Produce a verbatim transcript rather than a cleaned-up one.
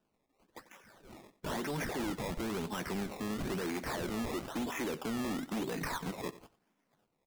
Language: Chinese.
台中市立保健文化中心是位于台中市西区的公立艺文场所，